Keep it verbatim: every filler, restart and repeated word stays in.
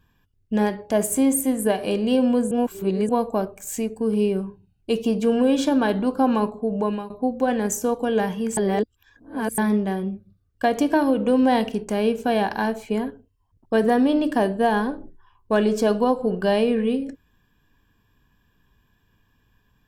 na taasisi za elimu zilizofungwa kwa siku hiyo, ikijumuisha maduka makubwa makubwa na soko la hisa la London. Katika huduma ya kitaifa ya afya, wadhamini kadhaa walichagua kugairi